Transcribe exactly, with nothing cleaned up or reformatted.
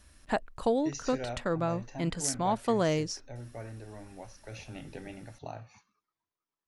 Cut cold-cooked turbot into small fillets. Everybody in the room was questioning the meaning of life.